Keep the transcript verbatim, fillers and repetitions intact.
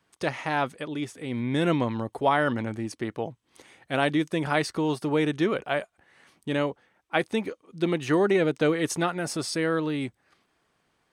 to have at least a minimum requirement of these people. And I do think high school is the way to do it. I, you know, I think the majority of it, though, it's not necessarily